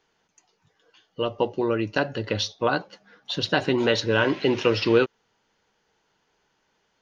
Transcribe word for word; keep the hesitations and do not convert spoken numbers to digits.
La popularitat d'aquest plat s'està fent més gran entre els jueus.